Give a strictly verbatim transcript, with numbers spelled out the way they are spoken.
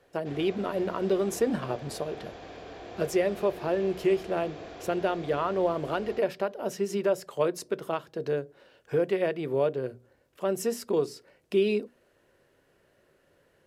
sein Leben einen anderen Sinn haben sollte. Als er im verfallenen Kirchlein San Damiano am Rande der Stadt Assisi das Kreuz betrachtete, hörte er die Worte: Franziskus, geh